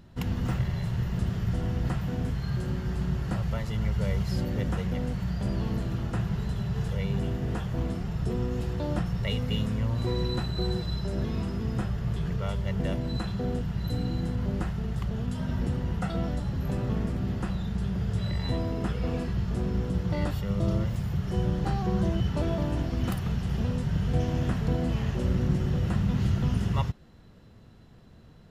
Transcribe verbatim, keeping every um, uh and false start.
Napansin nyo guys, ganda niya. Okay. Titanium. Diba? Ganda.